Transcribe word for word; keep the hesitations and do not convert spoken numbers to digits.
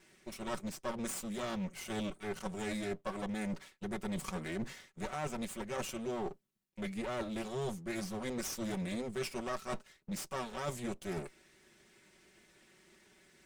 הוא שולח מספר מסוים של חברי פרלמנט לבית הנבחרים, ואז המפלגה שלו מגיעה לרוב באזורים מסוימים ושולחת מספר רב יותר